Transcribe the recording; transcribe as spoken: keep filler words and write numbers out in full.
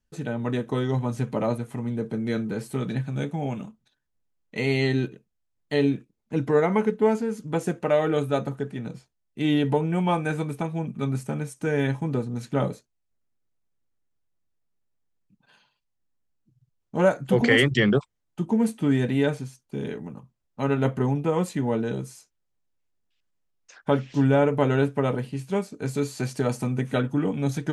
Si la memoria y códigos van separados de forma independiente, esto lo tienes que entender como uno. El, el, el programa que tú haces va separado de los datos que tienes. Y von Neumann es donde están, jun- donde están este, juntos, mezclados. Ahora, ¿tú Ok, cómo, es- entiendo. tú cómo estudiarías este, bueno, ahora la pregunta dos igual es calcular valores para registros. Esto es este, bastante cálculo. No sé qué